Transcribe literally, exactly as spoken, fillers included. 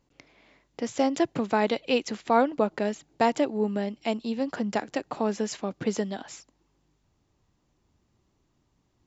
The centre provided aid to foreign workers battered women and even conducted courses for prisoners.